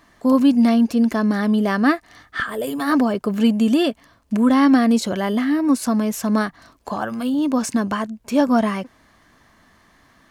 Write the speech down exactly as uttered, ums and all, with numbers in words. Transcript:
Covid नाइन्टिनका मामिलामा हालैमा भएको वृद्धिले बुढा मानिसहरूलाई लामो समयसम्म घरमै बस्न बाध्य गरायो।